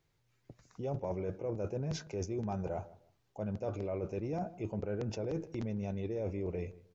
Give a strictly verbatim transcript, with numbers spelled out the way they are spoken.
Hi ha un poble prop d'Atenes que es diu Mandra. Quan em toqui la loteria, hi compraré un xalet i me n'hi aniré a viure-hi.